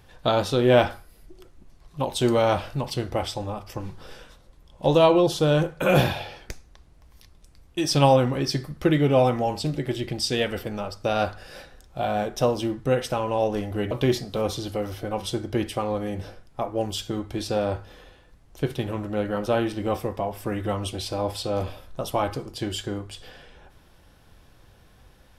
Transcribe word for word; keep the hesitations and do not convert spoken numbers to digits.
Uh, so yeah, not too uh, not too impressed on that front. Although I will say, it's an all-in. It's a pretty good all-in-one, simply because you can see everything that's there. Uh, it tells you, breaks down all the ingredients, decent doses of everything. Obviously, the B-Twanolamine at one scoop is uh, fifteen hundred milligrams. I usually go for about three grams myself, so that's why I took the two scoops.